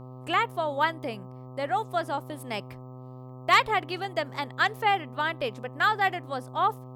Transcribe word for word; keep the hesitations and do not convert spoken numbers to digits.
glad for one thing, the rope was off his neck. That had given them an unfair advantage, but now that it was off,